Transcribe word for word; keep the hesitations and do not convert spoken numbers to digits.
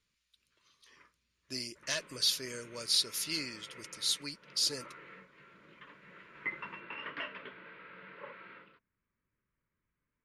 The atmosphere was suffused with the sweet scent